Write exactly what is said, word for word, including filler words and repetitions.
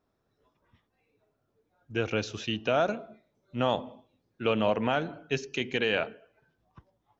¿De resucitar? No, lo normal es que crea.